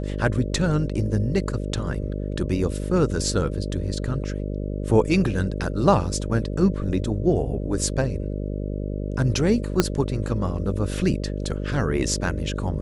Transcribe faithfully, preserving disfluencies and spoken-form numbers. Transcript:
had returned in the nick of time to be of further service to his country, for England at last went openly to war with Spain, and Drake was put in command of a fleet to harry Spanish commerce.